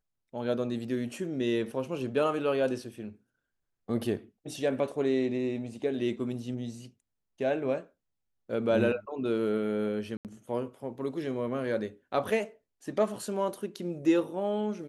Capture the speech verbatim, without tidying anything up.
en regardant des vidéos YouTube, mais franchement, j'ai bien envie de le regarder ce film. Ok. Même si j'aime pas trop les, les musicales, les comédies musicales, ouais. Euh, bah, La La Hmm. Land, euh, j'aime, pour, pour- pour le coup, j'aimerais bien regarder. Après, c'est pas forcément un truc qui me dérange,